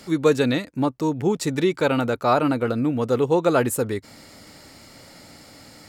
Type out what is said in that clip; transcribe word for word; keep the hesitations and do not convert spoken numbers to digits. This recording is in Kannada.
ವಿಭಜನೆ ಮತ್ತು ಭೂ ಛಿದ್ರೀಕರಣದ ಕಾರಣಗಳನ್ನು ಮೊದಲು ಹೋಗಲಾಡಿಸಬೇಕು.